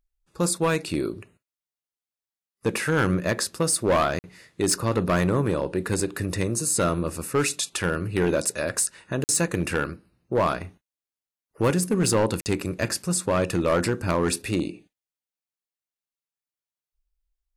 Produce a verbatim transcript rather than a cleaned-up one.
plus y cubed. The term x plus y is called a binomial because it contains a sum of a first term, here that's x, and a second term, y. What is the result of taking x plus y to larger powers p?